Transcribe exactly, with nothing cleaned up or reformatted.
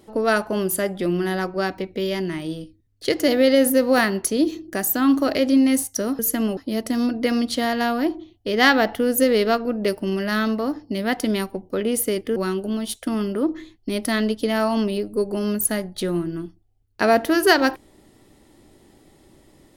kubaako omusajja omulala gwa pepeya naye. Kiteeberezebwa nti Kasonko Ernesto Lusemu yatemudde mukyala we era abatuuze be bagudde ku mulambo ne batemya ku poliisi etu wangu mu kitundu n'etandikirawo omuyiggo gw'omusajja ono. Abatuuze aba